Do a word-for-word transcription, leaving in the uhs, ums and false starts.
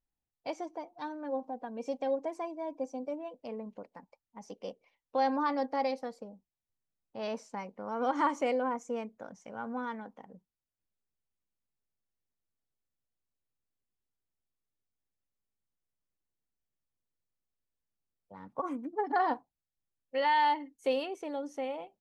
Eso está, ah, me gusta también. Si te gusta esa idea y te sientes bien, es lo importante. Así que podemos anotar eso así. Exacto, vamos a hacerlo así entonces. Vamos a anotarlo. Blanco. Bla- Sí, sí lo sé.